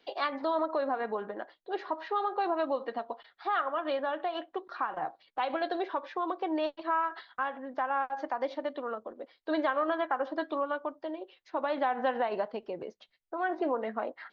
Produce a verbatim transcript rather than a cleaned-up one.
একদম আমাকে ওইভাবে বলবে না, তুমি সবসময় আমাকে ওইভাবে বলতে থাকো। হ্যাঁ, আমার রেজাল্টটা একটু খারাপ, তাই বলে তুমি সবসময় আমাকে নেহা আর যারা আছে তাদের সাথে তুলনা করবে? তুমি জানো না যে কারোর সাথে তুলনা করতে নেই, সবাই যার যার জায়গা থেকে বেস্ট। তোমার কি মনে হয়